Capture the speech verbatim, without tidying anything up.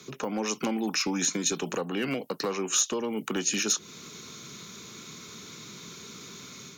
поможет нам лучше уяснить эту проблему, отложив в сторону политическую